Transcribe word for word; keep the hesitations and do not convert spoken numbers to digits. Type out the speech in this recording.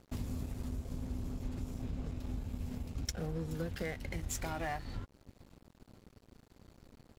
Oh, look at, it's got a